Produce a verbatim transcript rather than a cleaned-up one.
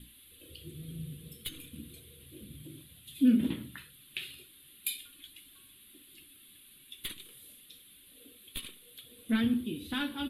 Mm. Crunchy. Shout out